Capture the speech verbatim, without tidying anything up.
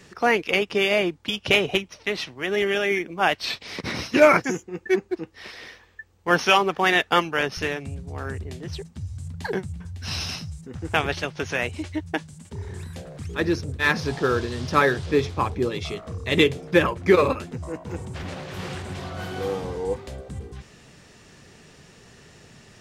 Clank, a k a. P K, hates fish really, really much. Yes! We're still on the planet Umbris, and we're in this room. Not much else to say. I just massacred an entire fish population, and it felt good. Oh.